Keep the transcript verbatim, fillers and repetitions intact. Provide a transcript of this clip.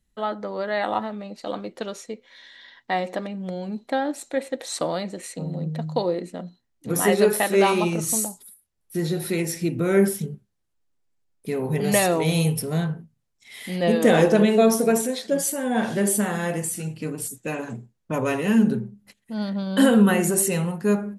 reveladora, ela realmente ela me trouxe é, também muitas percepções, assim, muita Hum. coisa. Você Mas eu já quero dar uma fez, aprofundada. você já fez rebirthing, que é o Não, renascimento, né? Então, eu não. também gosto bastante dessa, dessa área assim que você está trabalhando, Uhum, mas assim, eu nunca